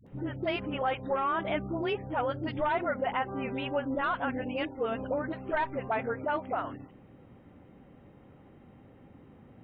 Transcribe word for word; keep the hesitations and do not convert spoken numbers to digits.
The safety lights were on, and police tell us the driver of the S U V was not under the influence or distracted by her cell phone.